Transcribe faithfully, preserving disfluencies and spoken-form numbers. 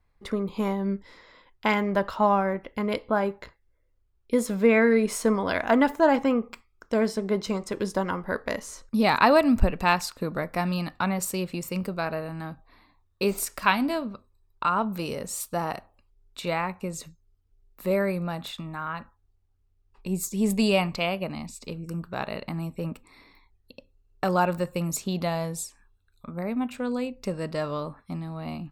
between him and the card, and it like is very similar enough that I think there's a good chance it was done on purpose. Yeah, I wouldn't put it past Kubrick. I mean, honestly, if you think about it enough, it's kind of obvious that Jack is very much not, he's he's the antagonist if you think about it, and I think a lot of the things he does very much relate to the devil in a way.